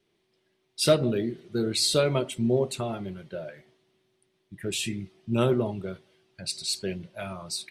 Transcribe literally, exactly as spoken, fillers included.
Suddenly, there is so much more time in a day because she no longer has to spend hours